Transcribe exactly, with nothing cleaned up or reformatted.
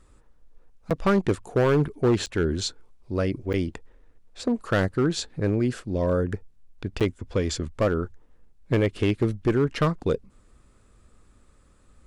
a pint of corned oysters, light weight, some crackers and leaf lard to take the place of butter, and a cake of bitter chocolate.